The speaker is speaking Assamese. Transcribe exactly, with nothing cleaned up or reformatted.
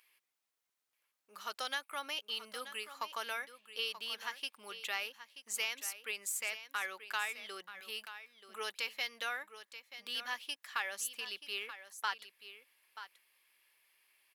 ঘটনাক্ৰমে ইণ্ডো-গ্ৰীকসকলৰ এই দ্বিভাষিক মুদ্ৰাই জেমছ প্ৰিন্সেপ আৰু কাৰ্ল লুডভিগ গ্ৰোটেফেণ্ডৰ দ্বিভাষিক খাৰষ্ঠী লিপিৰ পাঠ